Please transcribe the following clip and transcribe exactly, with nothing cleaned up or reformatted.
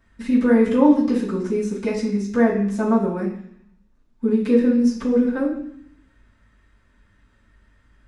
If he braved all the difficulties of getting his bread in some other way, will you give him the support of hope?